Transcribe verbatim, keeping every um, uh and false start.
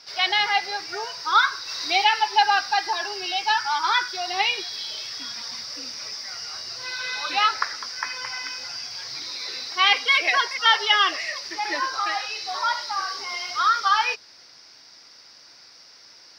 Can I have your broom? हाँ, मेरा मतलब आपका झाड़ू मिलेगा? हाँ हाँ, क्यों नहीं? हो गया? हैशटैग स्वच्छता अभियान। भाई बहुत काम है। हाँ भाई।